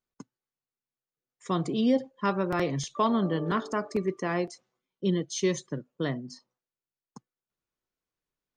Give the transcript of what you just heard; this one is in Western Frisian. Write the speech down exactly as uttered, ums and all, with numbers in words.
Fan 't jier hawwe wy in spannende nachtaktiviteit yn it tsjuster pland.